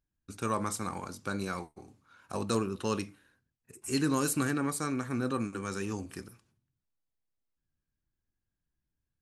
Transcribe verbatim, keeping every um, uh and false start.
انجلترا مثلا او اسبانيا او او الدوري الايطالي. ايه اللي ناقصنا هنا مثلا ان احنا نقدر نبقى زيهم كده؟